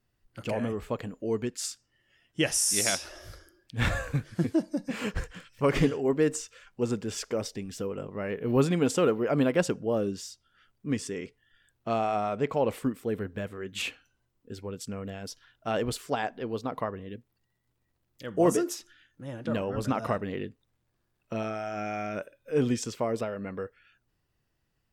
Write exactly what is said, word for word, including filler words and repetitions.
Okay. Do y'all remember fucking Orbitz? Yes. Yeah. Fucking Orbitz was a disgusting soda, right? It wasn't even a soda. I mean, I guess it was. Let me see. Uh, they call it a fruit-flavored beverage is what it's known as. Uh, it was flat. It was not carbonated. It wasn't? Orbitz. Man, I don't No, it was not that. carbonated. Uh, at least as far as I remember.